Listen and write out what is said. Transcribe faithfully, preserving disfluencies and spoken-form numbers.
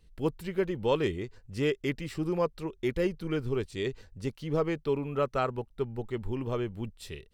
পত্রিকাটি বলে যে, এটি শুধুমাত্র এটাই তুলে ধরেছে যে, কিভাবে তরুণরা তার বক্তব্যকে ভুলভাবে বুঝছে